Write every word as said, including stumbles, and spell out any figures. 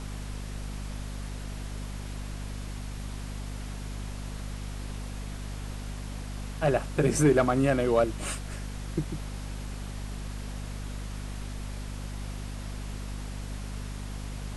A las tres de la mañana igual.